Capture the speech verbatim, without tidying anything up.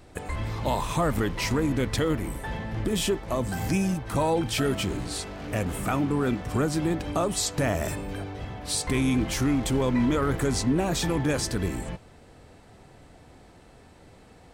A Harvard-trained attorney, bishop of The Called Churches, and founder and president of STAND. Staying true to America's national destiny.